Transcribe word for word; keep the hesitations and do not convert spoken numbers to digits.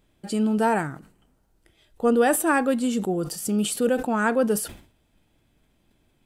inundará. Quando essa água de esgoto se mistura com a água da